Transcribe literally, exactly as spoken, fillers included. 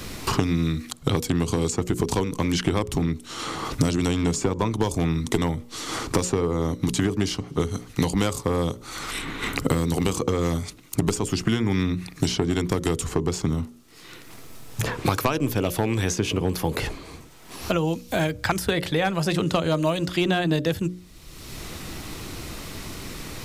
Und er hat immer äh, sehr viel Vertrauen an mich gehabt und na, ich bin ihnen sehr dankbar und genau, das äh, motiviert mich äh, noch mehr, äh, noch mehr äh, besser zu spielen und mich äh, jeden Tag äh, zu verbessern. Ja. Marc Weidenfeller vom Hessischen Rundfunk. Hallo, äh, kannst du erklären, was sich unter eurem neuen Trainer in der Defensive